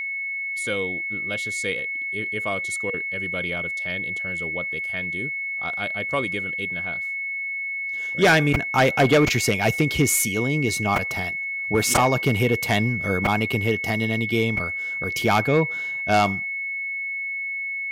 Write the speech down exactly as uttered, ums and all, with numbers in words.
So let's just say if, if I were to score everybody out of ten in terms of what they can do, I, I'd probably give him eight and a half. Right? Yeah, I mean, I, I get what you're saying. I think his ceiling is not a ten. Where Salah can hit a ten, or Mane can hit a ten in any game, or or Thiago. Um,